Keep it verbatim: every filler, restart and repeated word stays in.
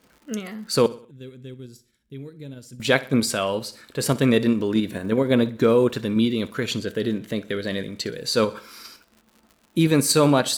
Yeah. So there, there was they weren't going to subject themselves to something they didn't believe in. They weren't going to go to the meeting of Christians if they didn't think there was anything to it. So even so much